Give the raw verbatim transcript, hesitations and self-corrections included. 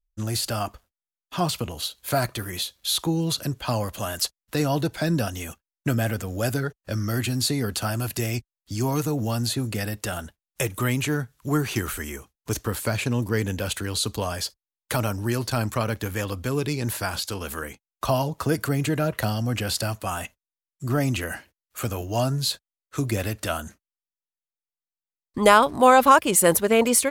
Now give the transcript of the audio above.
suddenly stop. Hospitals, factories, schools, and power plants, they all depend on you. No matter the weather, emergency, or time of day, you're the ones who get it done. At Grainger, we're here for you with professional-grade industrial supplies. Count on real-time product availability and fast delivery. Call, click Grainger dot com, or just stop by. Grainger, for the ones who get it done. Now, more of Hockey Sense with Andy Strickland.